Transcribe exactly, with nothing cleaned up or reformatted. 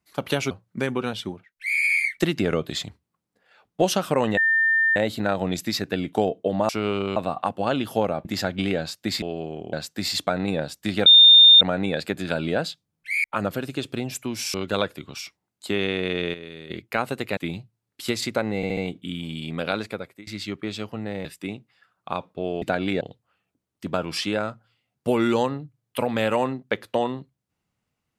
Θα πιάσω. Δεν μπορεί να είναι σίγουρο. Τρίτη ερώτηση. Πόσα χρόνια έχει να αγωνιστεί σε τελικό ομάδα από άλλη χώρα της Αγγλίας, της, της Ισπανίας, της Γερμανίας και της Γαλλίας? Αναφέρθηκες πριν στους Γαλάκτικους και κάθεται κάτι. Ποιες ήταν οι μεγάλες κατακτήσεις οι οποίες έχουν έρθει από Ιταλία? Την παρουσία πολλών τρομερών παικτών